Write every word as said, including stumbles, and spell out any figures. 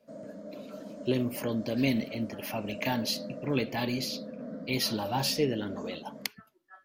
L'enfrontament entre fabricants i proletaris és la base de la novel·la.